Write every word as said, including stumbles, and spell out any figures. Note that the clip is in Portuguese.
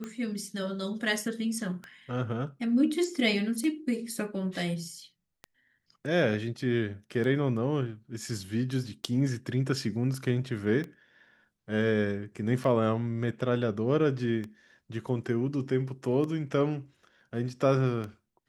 o filme, senão eu não presto atenção. Aham. É muito estranho, eu não sei por que que isso acontece. É, a gente, querendo ou não, esses vídeos de quinze, trinta segundos que a gente vê, é, que nem fala, é uma metralhadora de, de conteúdo o tempo todo, então a gente tá